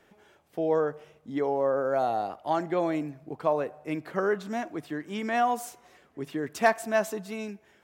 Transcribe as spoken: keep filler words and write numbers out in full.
for your uh, ongoing, we'll call it encouragement with your emails, with your text messaging,